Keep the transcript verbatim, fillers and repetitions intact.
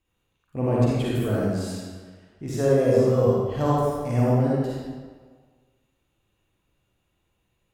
One of my teacher friends, he said he has a little health ailment.